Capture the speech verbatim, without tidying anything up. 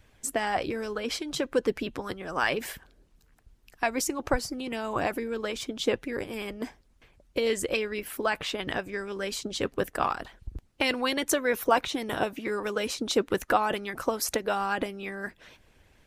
is that your relationship with the people in your life, every single person you know, every relationship you're in, is a reflection of your relationship with God. And when it's a reflection of your relationship with God and you're close to God and you're